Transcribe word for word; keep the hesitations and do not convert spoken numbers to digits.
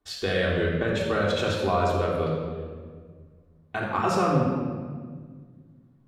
Stay, I'm doing bench press, chest flies, whatever. And as I'm